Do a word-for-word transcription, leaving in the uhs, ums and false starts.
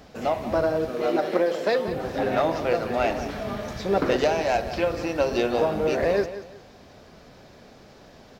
No, para la presencia. El nombre no es. Es una presencia. Ya en acción sí nos dio un